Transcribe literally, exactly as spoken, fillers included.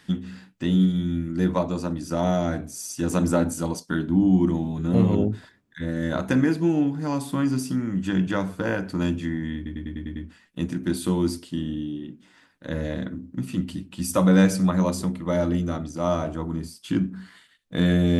tem levado às amizades, se as amizades elas perduram ou não. Aham. É, até mesmo relações assim de, de afeto, né, de entre pessoas que, é, enfim, que, que estabelecem uma relação que vai além da amizade, algo nesse sentido.